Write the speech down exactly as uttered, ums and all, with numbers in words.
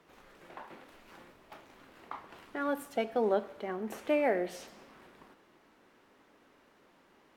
Now let's take a look downstairs.